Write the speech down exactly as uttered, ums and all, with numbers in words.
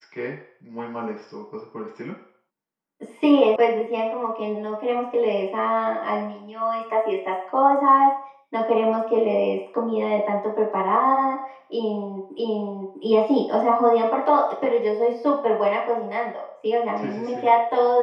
que muy molesto o cosas por el estilo. Sí, pues decían como que no queremos que le des a- al niño estas y estas cosas, no queremos que le des comida de tanto preparada y, y, y así, o sea, jodían por todo, pero yo soy súper buena cocinando, ¿sí? O sea, a mí Sí, sí, me sí. queda todo